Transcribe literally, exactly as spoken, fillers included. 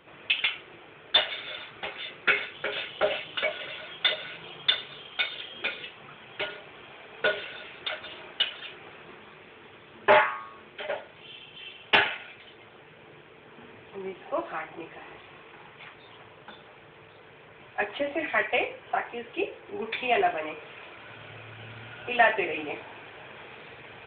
इसको काटने का है, अच्छे से काटे ताकि उसकी गुठलियां ना बने। हिलाते रहिए।